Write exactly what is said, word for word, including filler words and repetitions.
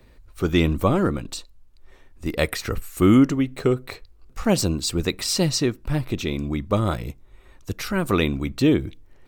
For the environment, the extra food we cook, presents with excessive packaging we buy, the travelling we do,